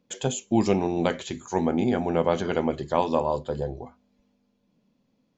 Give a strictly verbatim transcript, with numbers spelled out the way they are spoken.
Aquestes usen un lèxic romaní amb una base gramatical de l'alta llengua.